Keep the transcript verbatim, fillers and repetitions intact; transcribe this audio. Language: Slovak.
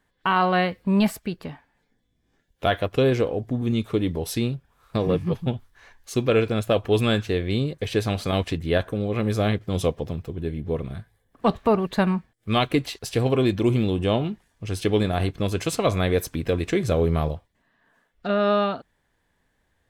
ale nespíte. Tak a to je, že obuvník chodí bosý, lebo super, že ten stav poznáte vy, ešte sa musí naučiť ja, ako môžem ísť na hypnózu a potom to bude výborné. Odporúčam. No a keď ste hovorili druhým ľuďom, že ste boli na hypnóze, čo sa vás najviac pýtali, čo ich zaujímalo? Uh,